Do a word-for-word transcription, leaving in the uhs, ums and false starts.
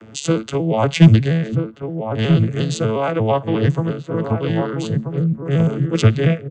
start to watching the game, and, and so I had to walk away from it for a couple of years, and, and, which I did.